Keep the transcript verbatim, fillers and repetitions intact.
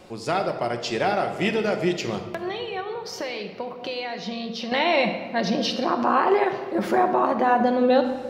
usada para tirar a vida da vítima. Nem eu não sei, porque a gente, né, a gente trabalha, eu fui abordada no meu